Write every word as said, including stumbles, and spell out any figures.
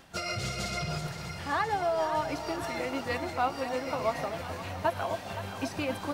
Hallo, ich bin's wieder, die Jennifer von Jennifer Rostock. Pass auf, ich gehe jetzt kurz